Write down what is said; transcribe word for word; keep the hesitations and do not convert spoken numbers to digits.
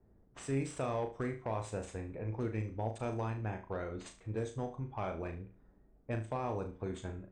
C-style pre-processing, including multi-line macros, conditional compiling, and file inclusion,